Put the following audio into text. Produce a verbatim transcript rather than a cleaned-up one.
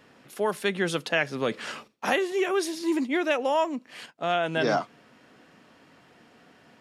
four figures of text. Like, I didn't, I wasn't even here that long. Uh, and then, yeah.